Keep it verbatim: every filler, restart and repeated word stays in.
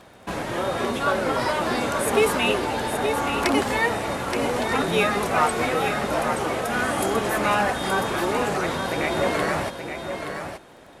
Excuse me. Excuse me. Can I get there? Thank you. Thank you. I think I can get there.